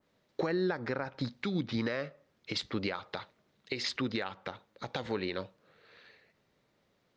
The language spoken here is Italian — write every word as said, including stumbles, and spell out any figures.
quella gratitudine è studiata, è studiata a tavolino.